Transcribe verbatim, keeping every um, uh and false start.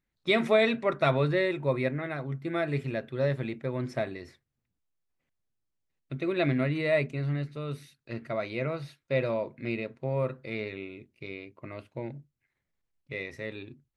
¿Quién fue el portavoz del gobierno en la última legislatura de Felipe González? No tengo la menor idea de quiénes son estos eh, caballeros, pero me iré por el que conozco, que es el